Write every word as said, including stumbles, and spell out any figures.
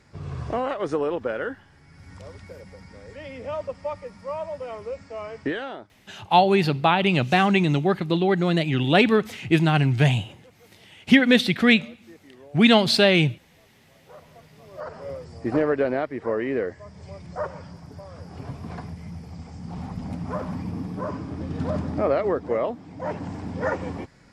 Oh, that was a little better. That was kind of nice. See, he held the fucking throttle down this time. Yeah. Always abiding, abounding in the work of the Lord, knowing that your labor is not in vain. Here at Misty Creek, we don't say... He's never done that before either. Oh, that worked well.